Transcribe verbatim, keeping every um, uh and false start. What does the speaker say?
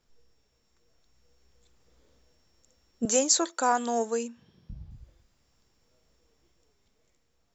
день сурка новый